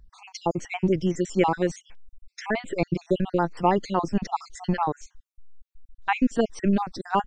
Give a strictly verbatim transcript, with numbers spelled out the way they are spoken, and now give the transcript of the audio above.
Quartalsende dieses Jahres. Quartalsende Januar zweitausendachtzehn aus. Einsatz im Nordrat